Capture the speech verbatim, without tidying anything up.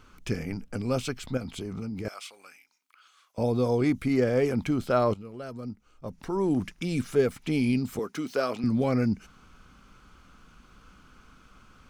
and less expensive than gasoline. Although E P A in two thousand eleven approved E fifteen for two thousand one and